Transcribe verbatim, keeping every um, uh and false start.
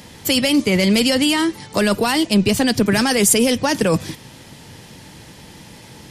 y veinte del mediodía, con lo cual empieza nuestro programa del seis al cuatro.